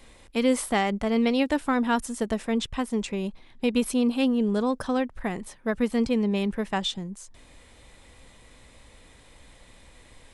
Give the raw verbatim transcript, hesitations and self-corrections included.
It is said that in many of the farmhouses of the French peasantry may be seen hanging little colored prints representing the main professions.